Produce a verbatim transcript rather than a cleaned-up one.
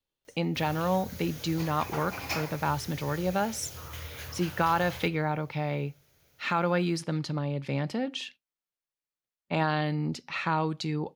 in general, they do not work for the vast majority of us. So you gotta figure out, okay, how do I use them to my advantage? And how do